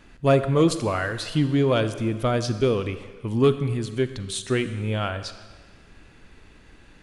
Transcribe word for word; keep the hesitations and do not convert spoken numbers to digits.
Like most liars, he realized the advisability of looking his victim straight in the eyes.